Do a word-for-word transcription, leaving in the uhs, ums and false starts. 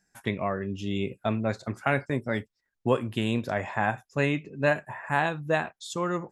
R N G. I'm I'm trying to think like what games I have played that have that sort of